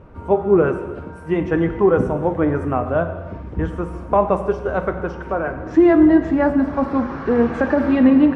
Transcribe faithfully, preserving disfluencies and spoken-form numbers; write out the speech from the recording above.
W ogóle zdjęcia, niektóre są w ogóle nieznane. Wiesz, to jest fantastyczny efekt też kwerendy. Przyjemny, przyjazny sposób yy, przekazuje największy